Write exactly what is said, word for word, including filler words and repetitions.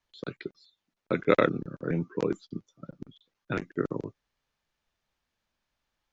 cyclists, a gardener employed sometimes, and a girl.